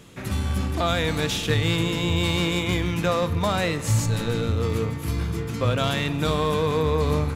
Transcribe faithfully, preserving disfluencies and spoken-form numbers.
I'm ashamed of myself, but I know